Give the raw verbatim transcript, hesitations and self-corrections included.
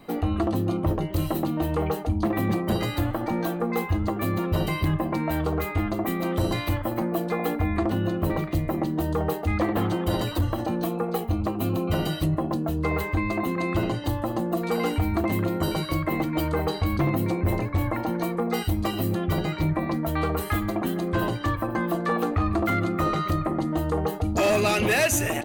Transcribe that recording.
Ọlaneze